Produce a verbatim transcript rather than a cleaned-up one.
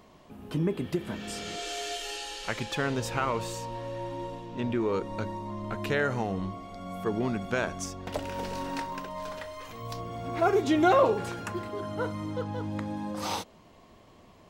can make a difference. I could turn this house into a, a, a care home for wounded vets. How did you know?